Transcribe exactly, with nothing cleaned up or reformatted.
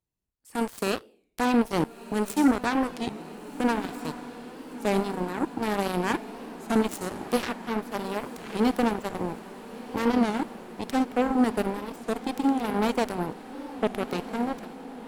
Sanksi, टाइमजों मोनसे मोगा-मोगि गोनाङासै, जायनि उनाव नारायणआ साननैसो देहा फाहामसालियाव थाहैनो गोनां जादोंमोन, मानोना बिथांखौ नोगोरमानि सोरगिदिं लांनाय जादोंमोन गथ' दैखांनो थाखाय।